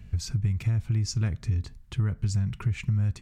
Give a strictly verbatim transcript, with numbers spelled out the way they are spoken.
have been carefully selected to represent Krishnamurti